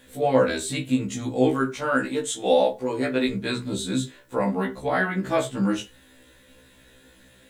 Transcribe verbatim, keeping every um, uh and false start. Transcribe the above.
Florida is seeking to overturn its law prohibiting businesses from requiring customers